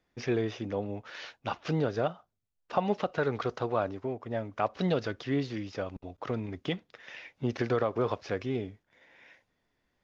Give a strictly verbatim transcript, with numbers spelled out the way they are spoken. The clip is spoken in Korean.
슬릿이 너무 나쁜 여자? 판무파탈은 그렇다고 아니고 그냥 나쁜 여자, 기회주의자 뭐 그런 느낌이 들더라고요, 갑자기.